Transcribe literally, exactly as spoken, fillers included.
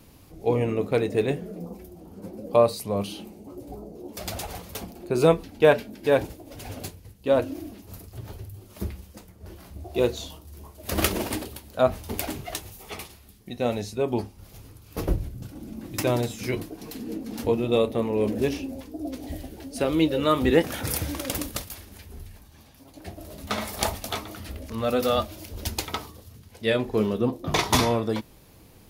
oyunlu, kaliteli paslar. Kızım gel gel. Gel. Geç. Al. Bir tanesi de bu. Bir tanesi şu oda dağıtan olabilir. Sen miydin lan biri? Bunlara da yem koymadım. Bu arada